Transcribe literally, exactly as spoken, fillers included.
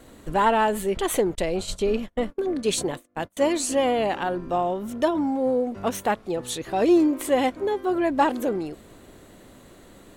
dwa razy, czasem częściej, no, gdzieś na spacerze albo w domu, ostatnio przy choince, no w ogóle bardzo miło.